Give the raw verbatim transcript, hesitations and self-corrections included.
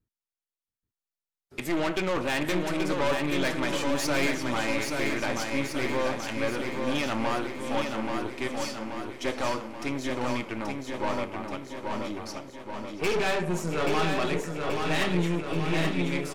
If you want to know random things about me, like my shoe size, my favorite ice cream flavor, and whether me and Amal fought Amal kids, check out things you don't need to know about our Hey guys, this is Aman Malik, brand new Indian remix.